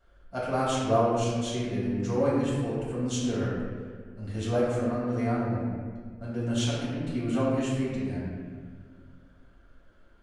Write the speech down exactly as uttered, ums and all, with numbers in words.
At last Rowell succeeded in drawing his foot from the stirrup and his leg from under the animal, and in a second he was on his feet again.